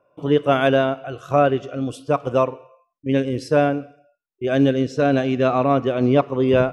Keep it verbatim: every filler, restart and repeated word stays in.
أطلق على الخارج المستقذر من الإنسان، لأن الإنسان إذا أراد أن يقضي